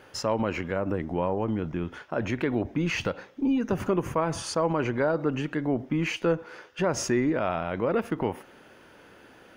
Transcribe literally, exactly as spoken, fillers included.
Sal masgada igual, oh meu Deus. A dica é golpista? Ih, tá ficando fácil. Sal masgado, a dica é golpista. Já sei. Ah, agora ficou